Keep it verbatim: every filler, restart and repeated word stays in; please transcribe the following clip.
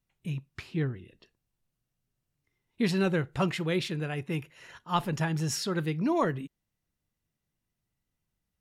a period. Here's another punctuation that I think oftentimes is sort of ignored.